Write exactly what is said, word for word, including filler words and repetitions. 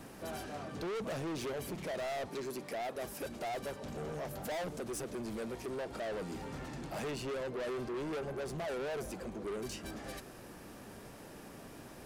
Toda a região ficará prejudicada, afetada com a falta desse atendimento naquele local ali. A região do Anhanduí é uma das maiores de Campo Grande.